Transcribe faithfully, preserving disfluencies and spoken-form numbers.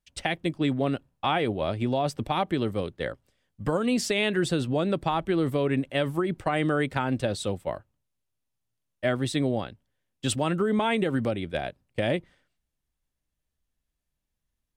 technically won Iowa. He lost the popular vote there. Bernie Sanders has won the popular vote in every primary contest so far. Every single one. Just wanted to remind everybody of that, okay?